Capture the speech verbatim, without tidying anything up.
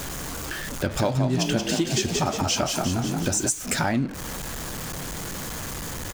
Da brauchen wir strategische Partnerschaften. Das ist kein